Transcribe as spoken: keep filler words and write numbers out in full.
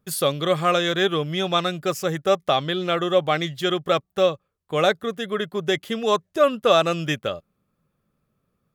ସଂଗ୍ରହାଳୟରେ ରୋମୀୟମାନଙ୍କ ସହିତ ତାମିଲନାଡୁର ବାଣିଜ୍ୟରୁ ପ୍ରାପ୍ତ କଳାକୃତିଗୁଡ଼ିକୁ ଦେଖି ମୁଁ ଅତ୍ୟନ୍ତ ଆନନ୍ଦିତ।